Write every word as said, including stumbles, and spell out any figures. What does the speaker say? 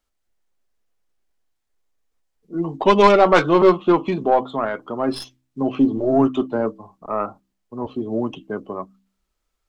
Quando eu era mais novo, eu, eu fiz boxe uma época, mas não fiz muito tempo. Ah, eu não fiz muito tempo, não.